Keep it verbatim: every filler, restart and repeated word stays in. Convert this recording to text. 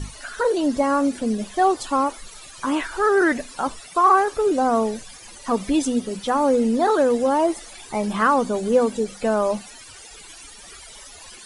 Coming down from the hilltop, I heard afar below how busy the jolly miller was, and how the wheel did go.